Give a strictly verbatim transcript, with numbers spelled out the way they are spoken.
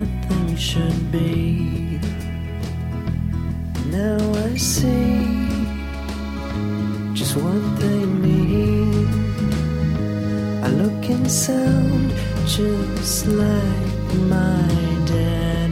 Nothing should be. Now I see just what they mean. I look and sound just like my dad.